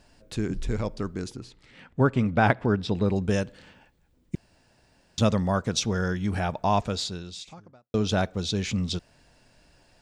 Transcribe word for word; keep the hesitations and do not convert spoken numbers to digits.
to, to help their business. Working backwards a little bit, other markets where you have offices, talk about those acquisitions.